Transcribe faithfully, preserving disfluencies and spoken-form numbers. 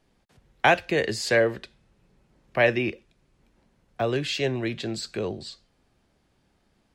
Attica is served by the Aleutian Region Schools.